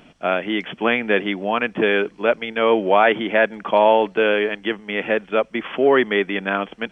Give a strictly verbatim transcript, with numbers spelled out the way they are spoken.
Uh, he explained that he wanted to let me know why he hadn't called uh, and given me a heads up before he made the announcement.